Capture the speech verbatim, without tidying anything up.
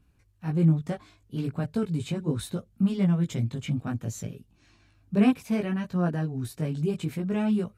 avvenuta il quattordici agosto millenovecentocinquantasei. Brecht era nato ad Augusta il dieci febbraio